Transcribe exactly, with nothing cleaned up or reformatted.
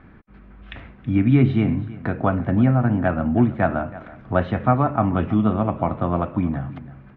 Hi havia gent que, quan tenia l'arengada embolicada, l'aixafava amb l'ajuda de la porta de la cuina.